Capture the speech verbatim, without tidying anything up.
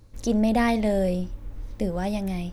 กินไม่ได้เลยหรือว่ายังไง